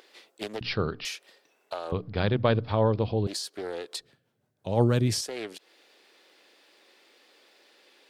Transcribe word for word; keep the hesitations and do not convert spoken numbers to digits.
in the church, uh, guided by the power of the Holy Spirit, already saved.